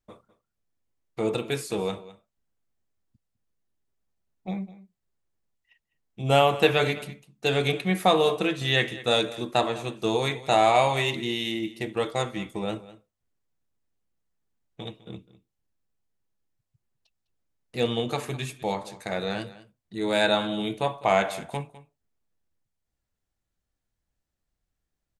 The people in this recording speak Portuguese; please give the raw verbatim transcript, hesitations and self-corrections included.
Foi outra pessoa. Hum. Não, teve alguém que, teve alguém que me falou outro dia que, tá, que lutava judô e tal e, e quebrou a clavícula. Eu nunca fui do esporte, cara. Eu era muito apático.